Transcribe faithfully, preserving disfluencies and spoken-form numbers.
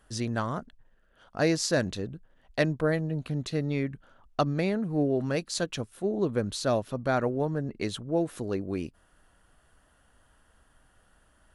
is he not?" I assented, and Brandon continued, "A man who will make such a fool of himself about a woman is woefully weak."